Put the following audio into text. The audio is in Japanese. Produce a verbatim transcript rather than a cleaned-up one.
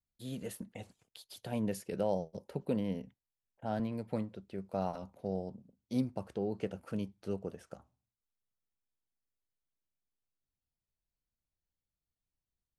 いいですね。え、聞きたいんですけど、特にターニングポイントっていうか、こう、インパクトを受けた国ってどこですか？